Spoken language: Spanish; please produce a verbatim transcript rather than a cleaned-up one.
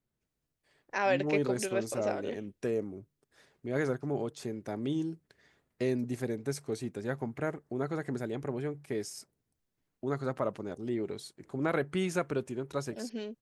A ver, ¿qué Muy compro responsable irresponsable? en Temu. Me iba a gastar como ochenta mil en diferentes cositas. Iba a comprar una cosa que me salía en promoción, que es una cosa para poner libros. Como una repisa, pero tiene otra sección.